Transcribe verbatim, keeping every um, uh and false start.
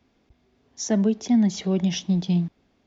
события на сегодняшний день